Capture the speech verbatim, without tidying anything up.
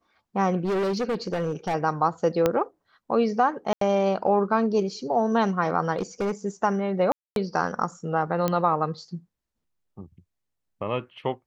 Yani biyolojik açıdan ilkelden bahsediyorum. O yüzden eee, organ gelişimi olmayan hayvanlar, iskelet sistemleri de yok. O yüzden aslında ben ona bağlamıştım. Hı hı. Sana çok